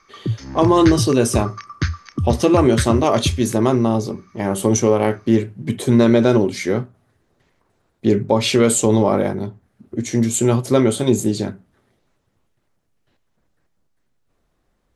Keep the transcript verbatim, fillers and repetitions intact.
Ama nasıl desem, hatırlamıyorsan da açıp izlemen lazım. Yani sonuç olarak bir bütünlemeden oluşuyor. Bir başı ve sonu var yani. Üçüncüsünü hatırlamıyorsan izleyeceksin.